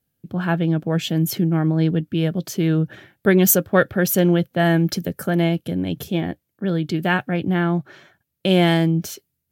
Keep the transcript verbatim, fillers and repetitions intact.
people having abortions who normally would be able to bring a support person with them to the clinic, and they can't really do that right now. And